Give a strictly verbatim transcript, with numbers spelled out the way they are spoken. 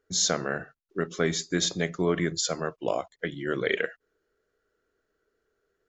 Summer replaced this Nickelodeon Summer block a year later.